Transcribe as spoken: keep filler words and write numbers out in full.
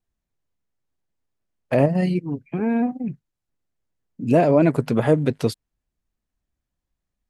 ايوه. لا وانا كنت بحب التصوير.